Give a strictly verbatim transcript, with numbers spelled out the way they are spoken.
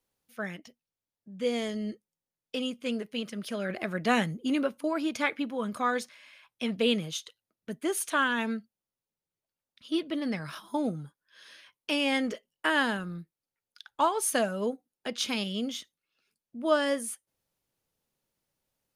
different than anything the Phantom Killer had ever done. You know, before he attacked people in cars and vanished, but this time he had been in their home. And um also a change was